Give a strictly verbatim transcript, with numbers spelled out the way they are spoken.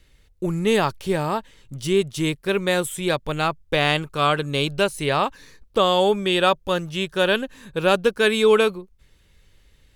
उ'न्नै आखेआ जे जेकर में उस्सी अपना पैन कार्ड नेईं दस्सेआ तां ओह् मेरा पंजीकरण रद्द करी ओड़ग।